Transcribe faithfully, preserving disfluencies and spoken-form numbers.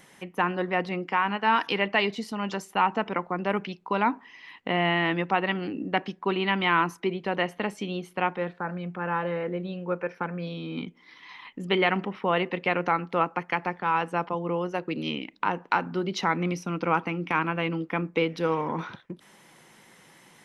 Organizzando il viaggio in Canada. In realtà io ci sono già stata, però quando ero piccola, eh, mio padre mm, da piccolina mi ha spedito a destra e a sinistra per farmi imparare le lingue, per farmi svegliare un po' fuori perché ero tanto attaccata a casa, paurosa, quindi a, a dodici anni mi sono trovata in Canada in un campeggio